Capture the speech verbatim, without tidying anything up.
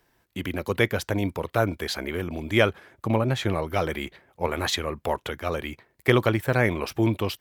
y pinacotecas tan importantes a nivel mundial como la National Gallery o la National Portrait Gallery, que localizará en los puntos